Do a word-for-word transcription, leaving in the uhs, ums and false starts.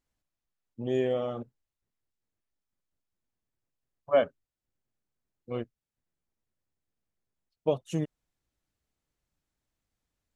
Mais euh, ouais, oui. Portu-